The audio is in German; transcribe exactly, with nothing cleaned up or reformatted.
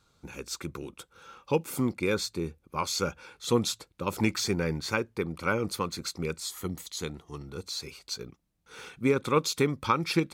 Heizgebot. Hopfen, Gerste, Wasser, sonst darf nix hinein, seit dem dreiundzwanzigsten März fünfzehnhundertsechzehn. Wer trotzdem panschet,